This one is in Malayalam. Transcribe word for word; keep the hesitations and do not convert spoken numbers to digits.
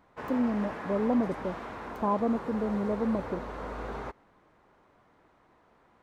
ിൽ നിന്ന് വെള്ളമെടുത്ത് സ്ഥാപനത്തിൻ്റെ നിലവും മറ്റും